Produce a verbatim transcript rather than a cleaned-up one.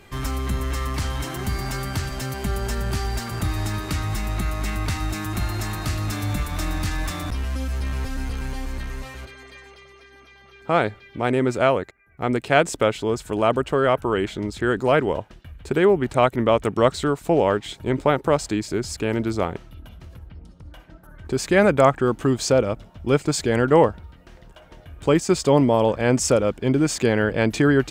Hi, my name is Alec. I'm the C A D specialist for laboratory operations here at Glidewell. Today we'll be talking about the Bruxer Full Arch Implant Prosthesis Scan and Design. To scan the doctor-approved setup, lift the scanner door. Place the stone model and setup into the scanner anterior to